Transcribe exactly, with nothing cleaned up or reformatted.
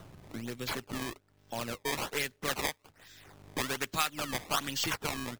University on the O S A project in the Department of Farming System